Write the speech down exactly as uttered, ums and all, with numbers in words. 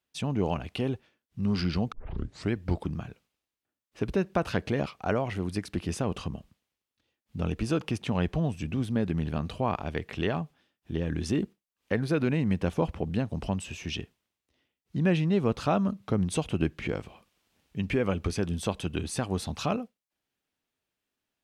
durant laquelle nous jugeons qu'on fait beaucoup de mal. C'est peut-être pas très clair, alors je vais vous expliquer ça autrement. Dans l'épisode questions-réponses du douze mai deux mille vingt-trois avec Léa, Léa Lezé, elle nous a donné une métaphore pour bien comprendre ce sujet. Imaginez votre âme comme une sorte de pieuvre. Une pieuvre, elle possède une sorte de cerveau central,